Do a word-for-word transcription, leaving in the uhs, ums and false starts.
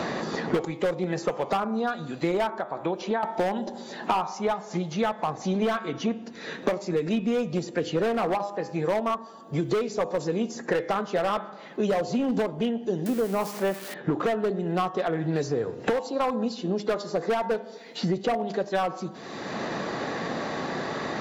Locuitori din Mesopotamia, Iudeea, Capadocia, Pont, Asia, Frigia, Panfilia, Egipt, părțile Libiei, dinspre Cirena, oaspeți din Roma, iudei sau prozeliți, cretani și arabi, îi auzim vorbind în limbile noastre lucrările minunate ale lui Dumnezeu. Toți erau uimiți și nu știau ce să creadă și ziceau unii către alții: